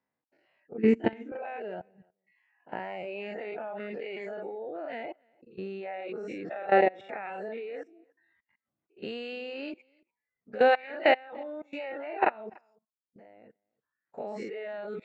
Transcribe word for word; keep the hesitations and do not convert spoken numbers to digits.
Publicidade e propaganda. Aí entrei pra uma empresa boa, né? E aí consegui trabalhar de casa mesmo. E ganho até um dinheiro legal, né? Considerando